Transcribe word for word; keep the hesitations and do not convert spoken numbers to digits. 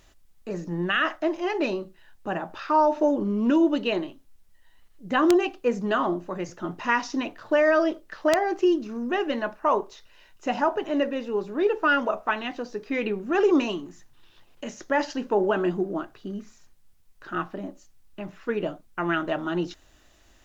is not an ending, but a powerful new beginning. Dominic is known for his compassionate, clearly, clarity-driven approach to helping individuals redefine what financial security really means, especially for women who want peace, confidence, and freedom around their money.